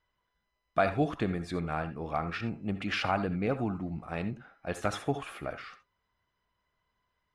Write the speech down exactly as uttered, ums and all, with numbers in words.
Bei hochdimensionalen Orangen nimmt die Schale mehr Volumen ein als das Fruchtfleisch.